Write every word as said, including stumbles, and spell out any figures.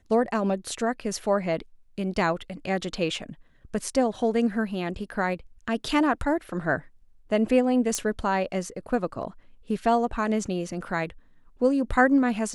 Lord Elmwood struck his forehead in doubt and agitation, but still holding her hand, he cried, "I cannot part from her." Then, feeling this reply as equivocal, he fell upon his knees and cried, "Will you pardon my hesitation?